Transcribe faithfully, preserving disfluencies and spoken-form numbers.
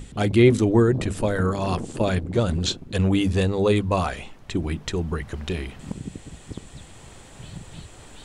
I gave the word to fire off five guns, and we then lay by to wait till break of day.